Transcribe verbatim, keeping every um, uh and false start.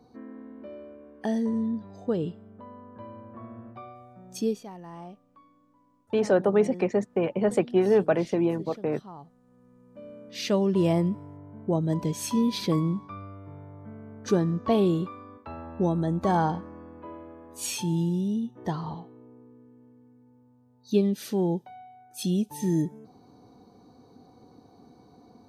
恩惠。接下来 Y sobre todo me dices que ese, ese asequible me parece bien porque 收敛我们的心神，准备我们的祈祷。因父及子